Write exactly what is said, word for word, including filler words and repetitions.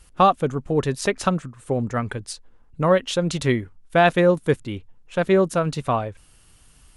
Hartford reported six hundred reformed drunkards, Norwich seventy-two, Fairfield fifty, Sheffield seventy-five.